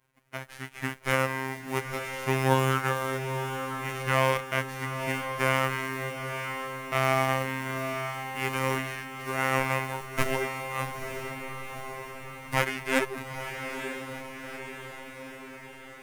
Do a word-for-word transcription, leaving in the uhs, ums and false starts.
Execute them with the sword, you shall execute them. Um, you know, you drown them or poison them. How do you get